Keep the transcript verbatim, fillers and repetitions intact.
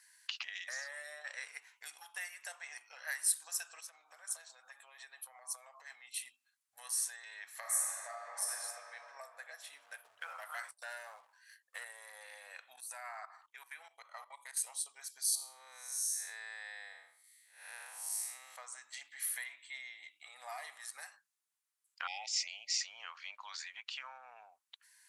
que, que é isso? É, é, o T I também, é isso que você trouxe é muito interessante, né? A tecnologia da informação, ela permite você facilitar processos também pro lado negativo, né? Como pegar cartão, é, usar... Eu vi um, alguma questão sobre as pessoas é, é, fazer deepfake em lives, né? Ah, sim, sim. Eu vi, inclusive, que um...